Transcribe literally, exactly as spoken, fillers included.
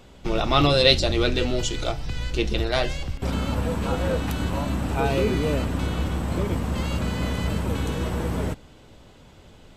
Como la mano derecha a nivel de música que tiene el Alfa. Ay, yeah.